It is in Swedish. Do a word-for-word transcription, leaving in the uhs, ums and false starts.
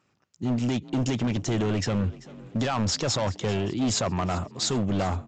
Inte, li- inte lika mycket tid att liksom granska saker i sömmarna, sola,